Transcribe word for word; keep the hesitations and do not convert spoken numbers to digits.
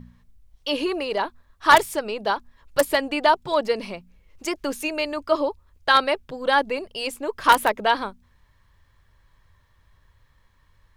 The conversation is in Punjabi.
ਇਹ ਮੇਰਾ ਹਰ ਸਮੇਂ ਦਾ ਪਸੰਦੀਦਾ ਭੋਜਨ ਹੈ, ਜੇ ਤੁਸੀਂ ਮੈਨੂੰ ਕਹੋ ਤਾਂ ਮੈਂ ਪੂਰਾ ਦਿਨ ਇਸ ਨੂੰ ਖਾ ਸਕਦਾ ਹਾਂ।